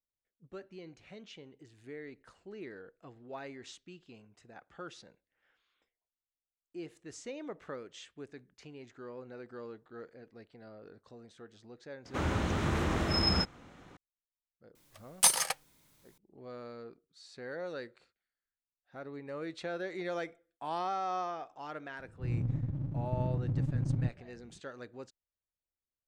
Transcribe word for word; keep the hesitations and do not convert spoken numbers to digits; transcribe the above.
But the intention is very clear of why you're speaking to that person. If the same approach with a teenage girl, another girl at, like, you know, a clothing store just looks at it and says, like, huh? Like, well, Sarah, like, how do we know each other? You know, like, ah, automatically all the defense mechanisms start, like, what's